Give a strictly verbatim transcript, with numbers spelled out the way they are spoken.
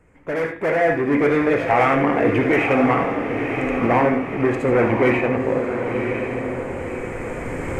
Correct કર્યા જેથી કરીને શાળામાં એજ્યુકેશનમાં લોંગ ડિસ્ટન્સ એજ્યુકેશન હોય.